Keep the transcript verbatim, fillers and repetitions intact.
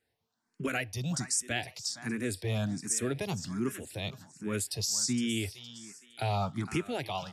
what I didn't expect, and it has been, it's sort of been a beautiful thing, was to see, uh, you know, people like Ollie